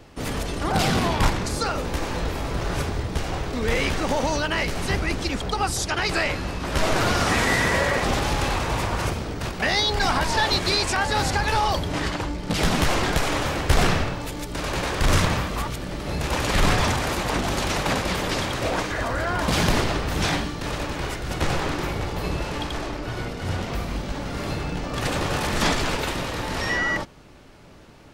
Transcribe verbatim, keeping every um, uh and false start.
上行く方法がない。全部一気に吹っ飛ばすしかないぜ。メインの柱に D チャージを仕掛けろ。